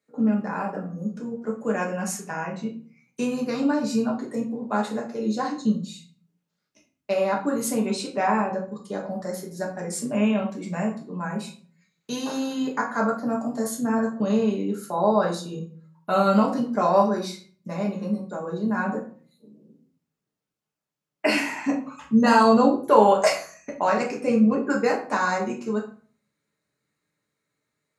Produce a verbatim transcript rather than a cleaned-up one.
Recomendada, muito procurada na cidade, e ninguém imagina o que tem por baixo daqueles jardins. É, a polícia é investigada porque acontece desaparecimentos, né, tudo mais, e acaba que não acontece nada com ele, ele foge, ah, não tem provas, né, ninguém tem provas de nada. Não, não tô. Olha que tem muito detalhe que vo